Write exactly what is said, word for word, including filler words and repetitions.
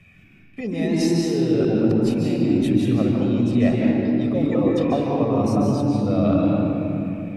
去年是我们青年领袖计划的第一届，一共有超过了三十名的